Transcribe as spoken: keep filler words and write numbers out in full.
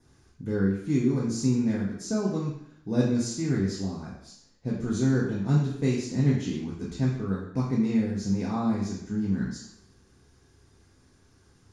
Very few, and seen there but seldom, led mysterious lives, had preserved an undefaced energy with the temper of buccaneers and the eyes of dreamers.